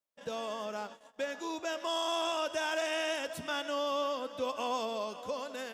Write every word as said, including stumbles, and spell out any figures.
دارم، بگو به مادرت منو دعا کنه.